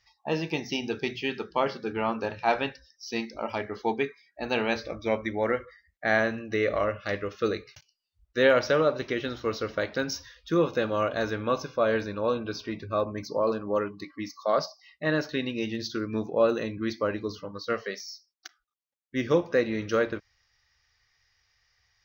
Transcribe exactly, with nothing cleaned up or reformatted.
As you can see in the picture, the parts of the ground that haven't sinked are hydrophobic and the rest absorb the water, and they are hydrophilic. There are several applications for surfactants. Two of them are as emulsifiers in oil industry to help mix oil and water to decrease cost, and as cleaning agents to remove oil and grease particles from a surface. We hope that you enjoyed the